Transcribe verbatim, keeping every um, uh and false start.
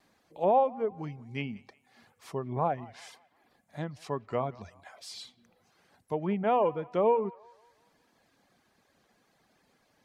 all that we need for life and for godliness. But we know that those